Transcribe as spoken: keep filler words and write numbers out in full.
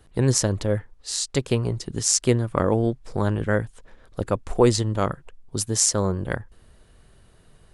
In the center, sticking into the skin of our old planet Earth like a poison dart, was the cylinder.